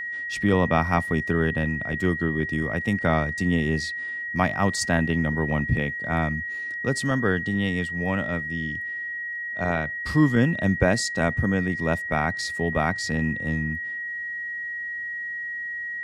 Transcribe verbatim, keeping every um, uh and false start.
spiel about halfway through it, and I do agree with you. I think uh, Dingye is my outstanding number one pick. Um, let's remember, Dingye is one of the uh, proven and best uh, Premier League left backs, full backs in in.